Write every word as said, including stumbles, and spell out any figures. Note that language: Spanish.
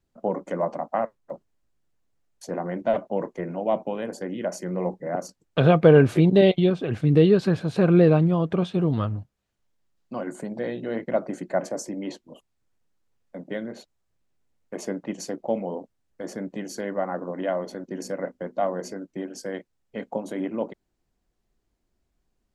porque lo atraparon. Se lamenta porque no va a poder seguir haciendo lo que hace. O sea, pero el fin de ellos, el fin de ellos es hacerle daño a otro ser humano. No, el fin de ellos es gratificarse a sí mismos. ¿Entiendes? Es sentirse cómodo, es sentirse vanagloriado, es sentirse respetado, es sentirse, es conseguir lo que